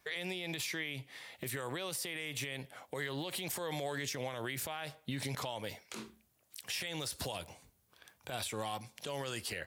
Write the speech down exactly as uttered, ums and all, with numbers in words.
you're in the industry, if you're a real estate agent, or you're looking for a mortgage and want to refi, you can call me. Shameless plug. Pastor Rob, don't really care.